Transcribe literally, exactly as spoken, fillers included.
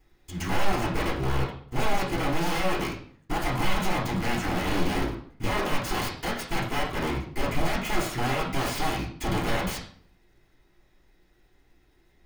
To drive a better world, we're working on reality. With a graduate degree from A U, you'll access expert faculty that connect you throughout D C to develop